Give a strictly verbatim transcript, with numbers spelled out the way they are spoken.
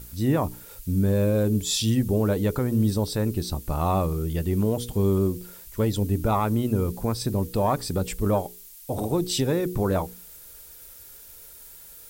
dire. Même si, bon, là, il y a quand même une mise en scène qui est sympa. Il euh, y a des monstres, euh, tu vois, ils ont des baramines euh, coincées dans le thorax. Et ben, tu peux leur retirer pour les...